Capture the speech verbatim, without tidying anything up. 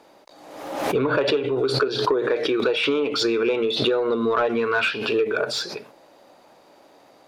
И мы хотели бы высказать кое-какие уточнения к заявлению, сделанному ранее нашей делегацией.